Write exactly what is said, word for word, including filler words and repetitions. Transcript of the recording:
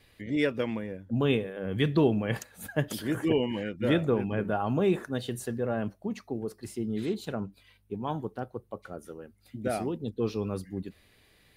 Ведомые. Мы, ведомые. Ведомые, да. Ведомые, да. А мы их, значит, собираем в кучку в воскресенье вечером и вам вот так вот показываем. Да. И сегодня тоже у нас будет